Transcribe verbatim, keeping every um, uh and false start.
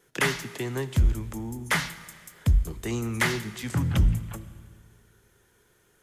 Preto e pena de urubu, não tenho medo de voodoo.